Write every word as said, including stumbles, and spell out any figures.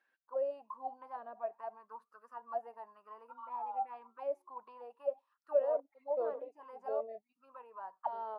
कोई घूमने जाना पड़ता है अपने दोस्तों के साथ मजे करने के लिए, लेकिन पहले के टाइम पे स्कूटी लेके थोड़ा मोमो खाने चले जाओ, इतनी बड़ी बात है।